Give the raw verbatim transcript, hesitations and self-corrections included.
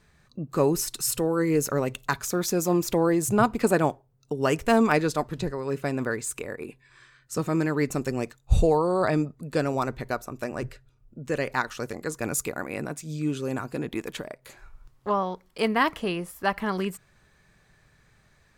ghost stories or like exorcism stories, not because I don't like them, I just don't particularly find them very scary. So if I'm going to read something like horror, I'm going to want to pick up something like that I actually think is going to scare me, and that's usually not going to do the trick. Well, in that case, that kind of leads